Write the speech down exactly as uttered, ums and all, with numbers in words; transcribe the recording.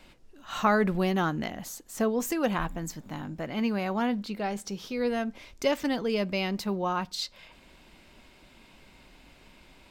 hard win on this. So we'll see what happens with them. But anyway, I wanted you guys to hear them. Definitely a band to watch.